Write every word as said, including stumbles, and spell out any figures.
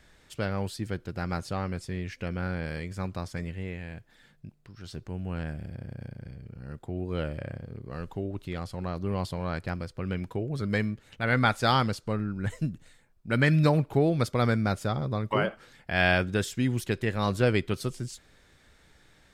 Espérant aussi, fait ta matière, mais tu sais, justement, euh, exemple, t'enseignerais, euh, je sais pas moi, euh, un cours euh, un cours qui est en secondaire deux ou en secondaire quatre, ben c'est pas le même cours, c'est le même, la même matière, mais c'est pas le, le même nom de cours, mais c'est pas la même matière dans le cours. Ouais. Euh, de suivre où ce que t'es rendu avec tout ça, tu sais.